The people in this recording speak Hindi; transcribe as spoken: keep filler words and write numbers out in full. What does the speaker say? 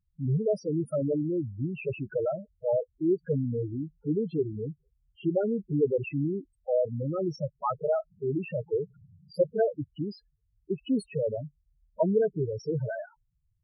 महिला सेमीफाइनल में बी शशिकला और ए कन्नौजी पुडुचेरी ने शिवानी प्रियदर्शिनी और मोनालिसा पात्रा ओडिशा को सत्रह इक्कीस, इक्कीस चौदह, पंद्रह तेरह से हराया।